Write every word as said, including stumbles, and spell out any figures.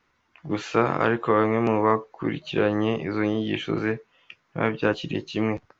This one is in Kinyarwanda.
Gusa ariko bamwe mu bakurikiranye izo nyigisho ze ntibabyakiriye kimwe.